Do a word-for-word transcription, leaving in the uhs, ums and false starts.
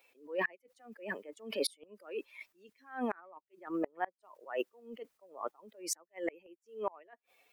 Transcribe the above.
會喺即將舉行嘅中期選舉，以卡瓦諾嘅任命咧作為攻擊共和黨對手嘅利器之外咧，